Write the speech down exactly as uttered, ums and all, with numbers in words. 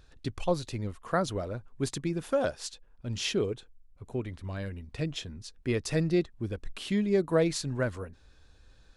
Depositing of Crasweller was to be the first, and should, according to my own intentions, be attended with a peculiar grace and reverence.